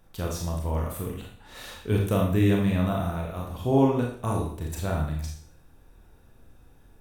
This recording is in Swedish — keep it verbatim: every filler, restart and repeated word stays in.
som att vara full. Utan det jag menar är att håll alltid tränings